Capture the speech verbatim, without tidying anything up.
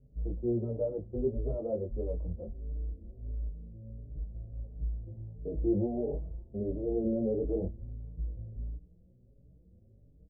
Türkiye'yi göndermek için de bize haber bekliyorlar komutanım. Peki bu Nezih'in elinden hedefi mi?